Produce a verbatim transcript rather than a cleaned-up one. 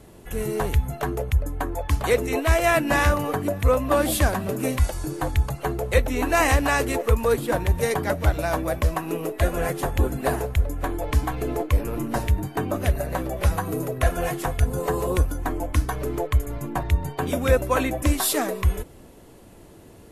Edinaya now the promotion okay. Edinaya now the promotion okay. Kapala wadamu emra chukunda. Enunda magana emra chuku. You a politician.